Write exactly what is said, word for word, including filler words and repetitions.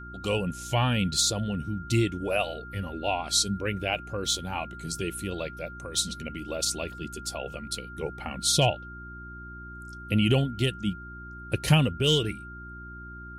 will go and find someone who did well in a loss and bring that person out because they feel like that person's going to be less likely to tell them to go pound salt. And you don't get the accountability